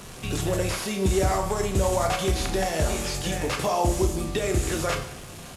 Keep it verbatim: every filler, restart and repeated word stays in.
Cause when they see me, they already know I get down. Keep a pole with me daily, cause I